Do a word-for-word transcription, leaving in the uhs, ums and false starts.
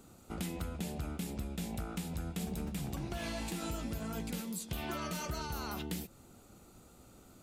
American Americans, rah, rah, rah.